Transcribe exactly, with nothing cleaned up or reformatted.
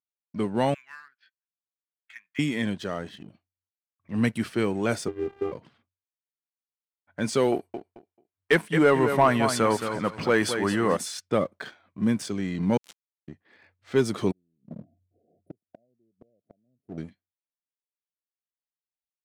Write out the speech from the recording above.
The wrong words can de-energize you and make you feel less of yourself. And so, if you if ever you find ever yourself, yourself in a place, in a place where you are stuck mentally, emotionally, physically,